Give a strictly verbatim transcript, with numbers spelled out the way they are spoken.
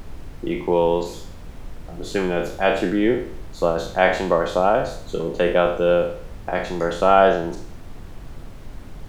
equals, I'm assuming that's attribute slash action bar size. So we'll take out the action bar size and